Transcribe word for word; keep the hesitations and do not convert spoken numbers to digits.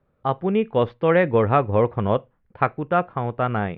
আপুনি কষ্টৰে গঢ়া ঘৰখনত থাকোতা খাওতা নাই